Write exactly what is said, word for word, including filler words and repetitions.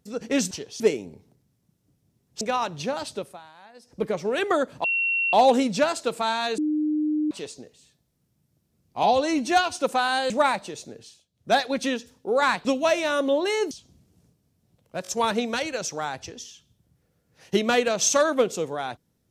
is just being. God justifies, because remember, all He justifies is righteousness. All He justifies is righteousness. That which is right. The way I'm living. That's why He made us righteous. He made us servants of righteousness.